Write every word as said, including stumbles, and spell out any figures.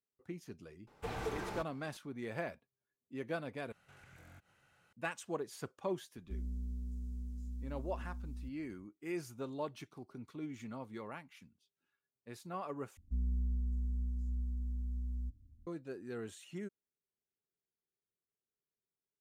repeatedly, it's going to mess with your head. You're going to get it. That's what it's supposed to do. You know, what happened to you is the logical conclusion of your actions. It's not a ref- that there is huge